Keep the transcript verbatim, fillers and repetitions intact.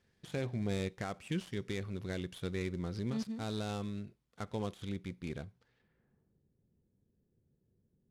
Θα έχουμε κάποιους οι οποίοι έχουν βγάλει επεισόδια ήδη μαζί μας, mm-hmm. αλλά μ, ακόμα τους λείπει η πείρα.